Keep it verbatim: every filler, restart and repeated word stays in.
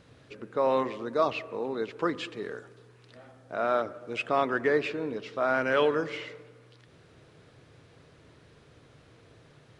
Because the gospel is preached here. Uh, this congregation, its fine elders,